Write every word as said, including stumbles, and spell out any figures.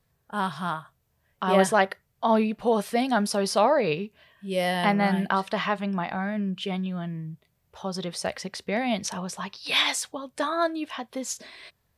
Uh-huh. I yeah. was like, oh, you poor thing, I'm so sorry. Yeah. And then right. after having my own genuine positive sex experience, I was like, yes, well done. You've had this